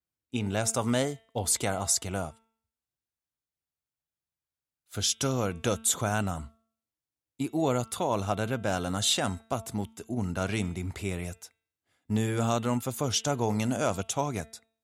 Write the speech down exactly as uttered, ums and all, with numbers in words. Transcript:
Inläst av mig, Oskar Askelöv. Förstör dödsstjärnan. I åratal hade rebellerna kämpat mot det onda rymdimperiet. Nu hade de för första gången övertaget